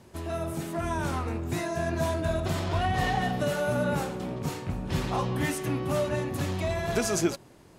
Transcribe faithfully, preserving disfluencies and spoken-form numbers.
This is his